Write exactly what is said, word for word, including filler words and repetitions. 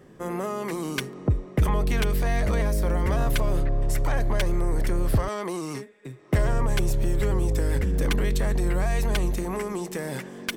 Mommy, comment qu'il le fait, oh y'a sur ma foi. Spark my motor for me. Come on, speedometer. Temperature the rise, man, take meter.